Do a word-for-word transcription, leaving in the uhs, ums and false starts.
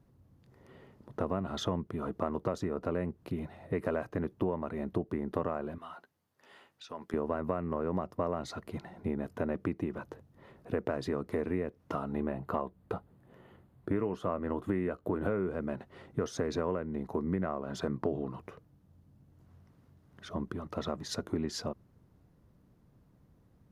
Mutta vanha Sompio ei pannut asioita lenkkiin, eikä lähtenyt tuomarien tupiin torailemaan. Sompio vain vannoi omat valansakin niin, että ne pitivät. Repäisi oikein riettaan nimen kautta. Piru saa minut viiä kuin höyhemen, jos ei se ole niin kuin minä olen sen puhunut. Sompion tasavissa kylissä